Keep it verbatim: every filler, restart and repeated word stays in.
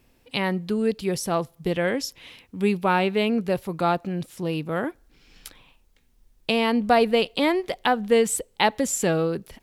and do-it-yourself bitters, reviving the forgotten flavor. And by the end of this episode,